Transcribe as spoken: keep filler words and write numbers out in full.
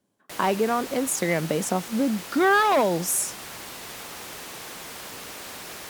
I get on Instagram based off of the girls